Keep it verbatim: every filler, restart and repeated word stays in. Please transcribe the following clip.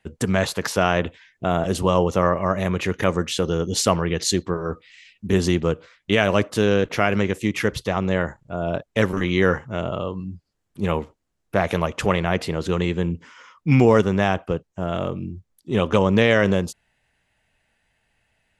domestic side uh, as well with our, our amateur coverage. So the, the summer gets super busy, but yeah, I like to try to make a few trips down there uh, every year. Um, you know, back in like twenty nineteen, I was going even more than that, but um, you know, going there and then